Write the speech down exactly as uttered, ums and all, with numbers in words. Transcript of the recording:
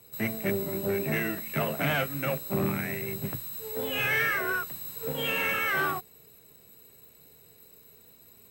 Chickens and you shall have no pie. Meow, meow.